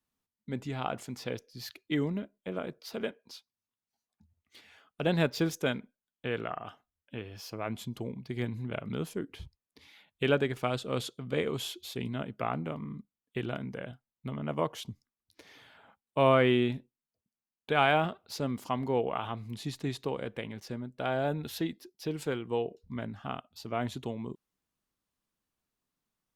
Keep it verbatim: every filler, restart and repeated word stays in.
men de har et fantastisk evne eller et talent. Og den her tilstand, eller øh, savant-syndrom, det kan enten være medfødt, eller det kan faktisk også erhverves senere i barndommen, eller endda når man er voksen. Og øh, der er, som fremgår af ham den sidste historie af Daniel Tammet, der er set tilfælde, hvor man har savant-syndromet